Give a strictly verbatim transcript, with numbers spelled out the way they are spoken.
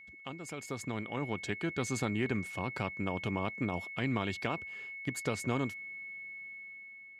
Anders als das neun Euro Ticket, das es an jedem Fahrkartenautomaten auch einmalig gab, gibt es das neunundvierzig